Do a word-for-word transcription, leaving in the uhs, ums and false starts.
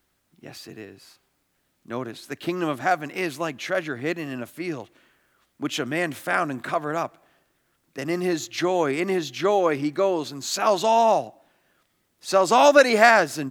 Yes, it is. Notice, the kingdom of heaven is like treasure hidden in a field, which a man found and covered up. Then in his joy, in his joy, he goes and sells all. Sells all that he has and